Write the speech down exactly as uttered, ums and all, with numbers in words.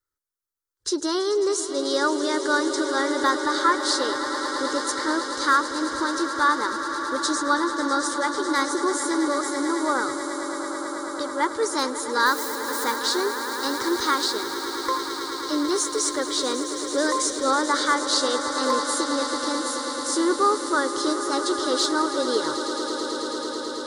Today in this video we are going to learn about the heart shape, with its curved top and pointed bottom, which is one of the most recognizable symbols in the world. It represents love, affection, and compassion. In this description, we'll explore the heart shape and its significance, suitable for a kid's educational video.